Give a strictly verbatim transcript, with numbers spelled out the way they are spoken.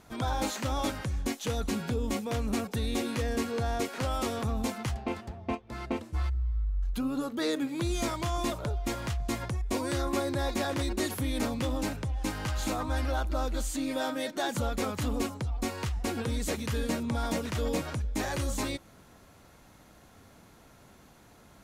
Másnak csak dubban, ha téged látlak. Tudod, baby, mi amor? Olyan vagy nekem, mint egy finom bor. S ha meglátlak, a szívem érted zakató. Részegítő, mámorító, ez a szív.